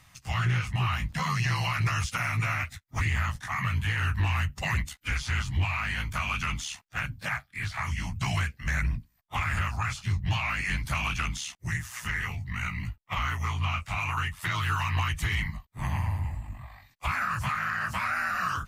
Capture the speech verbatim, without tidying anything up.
Point is mine. Do you understand that? We have commandeered my point. This is my intelligence. And that is how you do it, men. I have rescued my intelligence. We failed, men. I will not tolerate failure on my team. Oh. Fire, fire, fire!